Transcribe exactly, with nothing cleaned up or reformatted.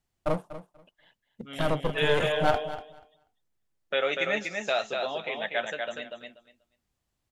Claro, porque... Eh, pero hoy tienes, tienes, o sea, supongo que en la cárcel también, también, también.